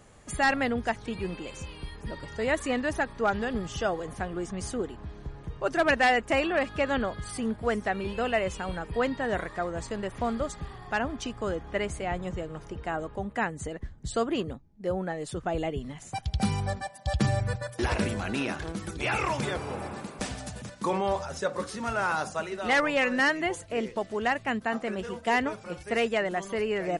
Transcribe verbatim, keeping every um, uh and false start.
se arma en un castillo inglés. Lo que estoy haciendo es actuando en un show en San Luis, Missouri. Otra verdad de Taylor es que donó cincuenta mil dólares a una cuenta de recaudación de fondos para un chico de trece años diagnosticado con cáncer, sobrino de una de sus bailarinas. La rimanía. ¡Fierro, viejo! Como se aproxima la salida... Larry Hernández, el popular cantante mexicano, estrella de la serie de